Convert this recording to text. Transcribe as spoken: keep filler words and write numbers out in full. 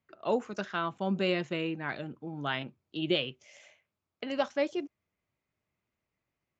over te gaan van B H V naar een online idee. En ik dacht, weet je,